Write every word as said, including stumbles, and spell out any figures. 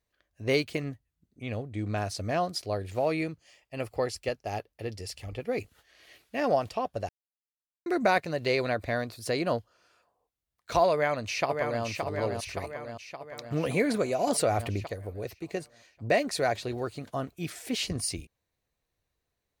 they can, you know, do mass amounts, large volume, and of course get that at a discounted rate. Now, on top of that, remember back in the day when our parents would say, you know, call around and shop around, around shop for the lowest rate. Well, here's what you also have to be careful with, because banks are actually working on efficiency.